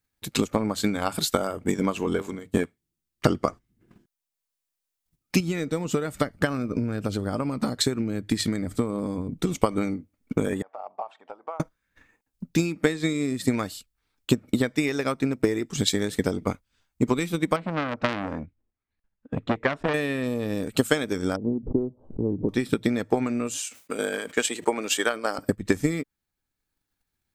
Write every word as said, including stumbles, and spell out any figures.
ότι τέλος πάντων μας είναι άχρηστα ή δεν μας βολεύουν και τα λοιπά. Τι γίνεται όμως, ωραία, αυτά κάνανε τα ζευγαρώματα, ξέρουμε τι σημαίνει αυτό τέλος πάντων ε, για τα buffs και τα λοιπά. Τι παίζει στη μάχη και γιατί έλεγα ότι είναι περίπου σε σειρές και τα λοιπά. Υποτίθεται ότι υπάρχει ένα timeline και, κάθε... και φαίνεται δηλαδή υποτίθεται ότι είναι επόμενος, ε, ποιος έχει επόμενο σειρά να επιτεθεί